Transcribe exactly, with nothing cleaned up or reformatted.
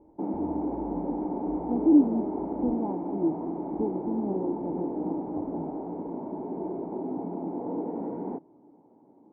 Wedi mynd bwriadu dod yn ôl gyda'r corff.